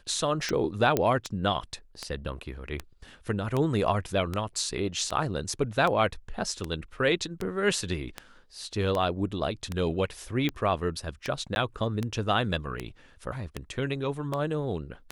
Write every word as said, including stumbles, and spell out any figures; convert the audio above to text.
"Sancho, thou art not," said Don Quixote, "for not only art thou not sage silence, but thou art pestilent prate and perversity. Still, I would like to know what three proverbs have just now come into thy memory, for I have been turning over mine own."